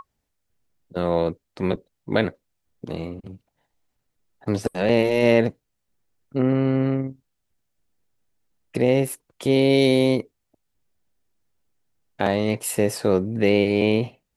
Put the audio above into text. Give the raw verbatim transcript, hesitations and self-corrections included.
No, tú me... Bueno, eh, vamos a ver. Mm, ¿crees que hay exceso de